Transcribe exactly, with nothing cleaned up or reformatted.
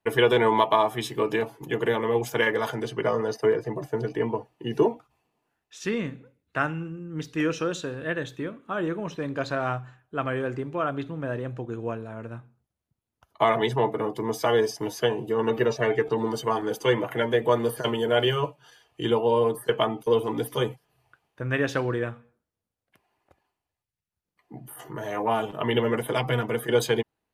Prefiero tener un mapa físico, tío. Yo creo, no me gustaría que la gente supiera dónde estoy el cien por ciento del tiempo. ¿Y tú? Sí, tan misterioso es, eres, tío. A ver, yo como estoy en casa la mayoría del tiempo, ahora mismo me daría un poco igual, la verdad. Ahora mismo, pero tú no sabes, no sé. Yo no quiero saber que todo el mundo sepa dónde estoy. Imagínate cuando sea millonario y luego sepan todos dónde estoy. Tendría seguridad. Me da igual. A mí no me merece la pena. Prefiero ser